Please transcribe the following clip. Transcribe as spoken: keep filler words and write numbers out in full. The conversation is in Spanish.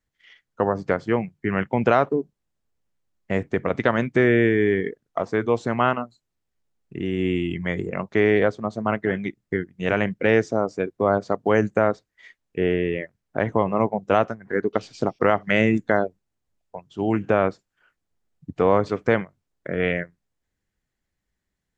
Capacitación. Firmé el contrato, este, prácticamente hace dos semanas y me dijeron que hace una semana que, ven- que viniera a la empresa a hacer todas esas vueltas. Eh, ¿sabes? Cuando uno lo contratan, entonces tú que haces las pruebas médicas, consultas y todos esos temas. Eh,